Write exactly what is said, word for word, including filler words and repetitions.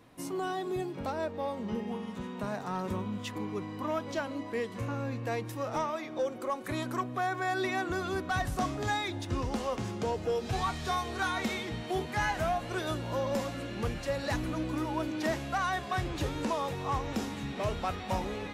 ស្នេហ៍មានតែបងមួយតែអារម្មណ៍ឈួតប្រច័ណ្ឌពេកហើយតែធ្វើឲ្យអូនក្រំគ្រាគ្រប់ពេលវេលាឮតែសំឡេងឈ្លោះបបោមាត់ចង់រៃពូកែរករឿងអូនមិនចេះលាក់ក្នុងខ្លួនចេះតែបាញ់ចេញមកអងដល់បាត់បង់